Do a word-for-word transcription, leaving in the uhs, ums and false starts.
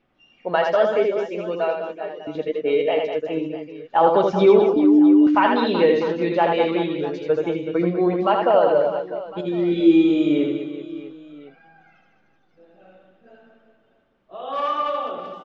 Por mais que ela seja o símbolo da comunidade L G B T, né? Tipo assim, ela conseguiu famílias no Rio de Janeiro indo, tipo assim, foi muito bacana. E